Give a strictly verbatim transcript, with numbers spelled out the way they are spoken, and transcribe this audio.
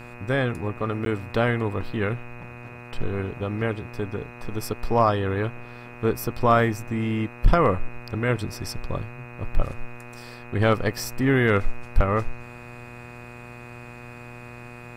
Then we're going to move down over here to the emergent to the to the supply area that supplies the power, emergency supply of power. We have exterior power.